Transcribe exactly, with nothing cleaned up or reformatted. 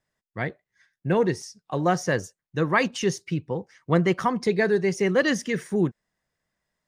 right? Notice Allah says, the righteous people, when they come together, they say, let us give food.